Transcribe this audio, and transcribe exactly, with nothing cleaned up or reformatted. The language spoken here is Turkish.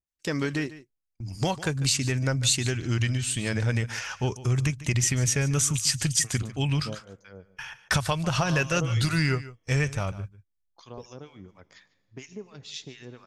Böyle muhakkak bir şeylerinden bir şeyler öğreniyorsun. Yani hani o ördek derisi mesela nasıl çıtır çıtır olur. Evet, evet. Kafamda hala da duruyor. Evet abi. Kurallara uyuyor bak. Belli başlı şeyleri var.